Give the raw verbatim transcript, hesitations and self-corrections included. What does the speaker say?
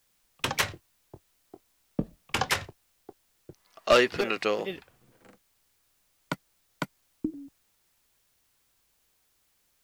Open the door.